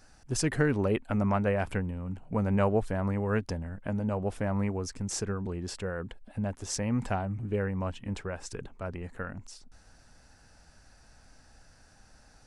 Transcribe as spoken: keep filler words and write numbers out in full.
This occurred late on the Monday afternoon when the Noble family were at dinner, and the Noble family was considerably disturbed, and at the same time very much interested by the occurrence.